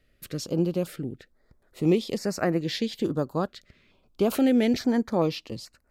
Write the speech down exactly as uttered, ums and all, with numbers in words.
auf das Ende der Flut. Für mich ist das eine Geschichte über Gott, der von den Menschen enttäuscht ist